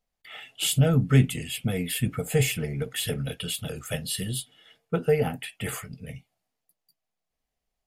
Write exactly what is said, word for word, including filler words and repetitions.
Snow bridges may superficially look similar to snow fences, but they act differently.